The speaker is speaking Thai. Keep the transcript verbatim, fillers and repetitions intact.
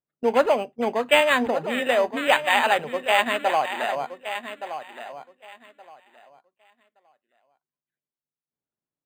หนูก็ส่งหนูก็แก้งานส่งพี่เร็วพี่อยากได้อะไรหนูก็แก้ให้ตลอดอยู่แล้วอะก็แก้ให้ตลอดอยู่แล้วอะ